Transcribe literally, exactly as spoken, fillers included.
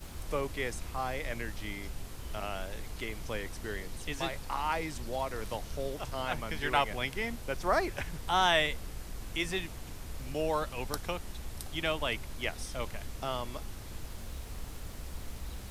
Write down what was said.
focus, high energy uh, gameplay experience. Is My it eyes water the whole time I'm doing you're not it. blinking? That's right. uh, is it more overcooked? You know, like yes. Okay. Um,